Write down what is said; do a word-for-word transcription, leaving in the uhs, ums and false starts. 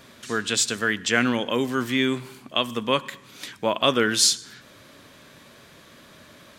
were just a very general overview of the book, while others